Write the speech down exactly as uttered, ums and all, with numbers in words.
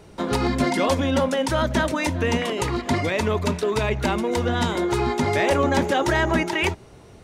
Yo vi los Mendoza fuiste, bueno con tu gaita muda, pero una sabré muy triste.